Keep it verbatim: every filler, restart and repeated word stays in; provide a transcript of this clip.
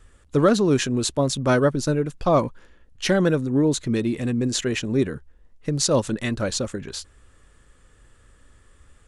The resolution was sponsored by Representative Poe, chairman of the Rules Committee and administration leader, himself an anti-suffragist.